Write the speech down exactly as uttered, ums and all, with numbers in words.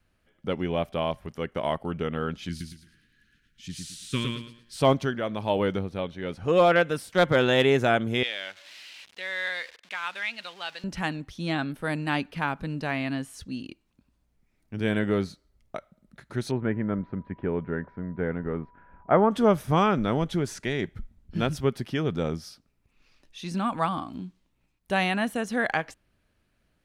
that we left off with, like, the awkward dinner, and she's she's sa- sauntering down the hallway of the hotel, and she goes, "Who ordered the stripper, ladies? I'm here." They're gathering at eleven ten p.m. for a nightcap in Diana's suite. And Diana goes, Crystal's making them some tequila drinks, and Diana goes, "I want to have fun. I want to escape." And that's what tequila does. She's not wrong. Diana says her ex